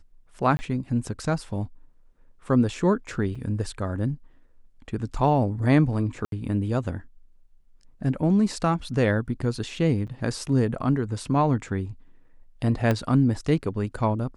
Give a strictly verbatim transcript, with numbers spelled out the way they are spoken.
flashing and successful, from the short tree in this garden to the tall, rambling tree in the other, and only stops there because a shade has slid under the smaller tree and has unmistakably called up